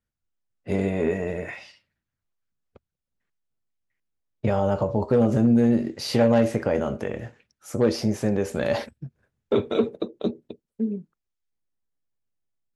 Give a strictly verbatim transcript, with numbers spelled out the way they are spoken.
ええ、いやー、なんか僕の全然知らない世界なんて、すごい新鮮ですね。うん。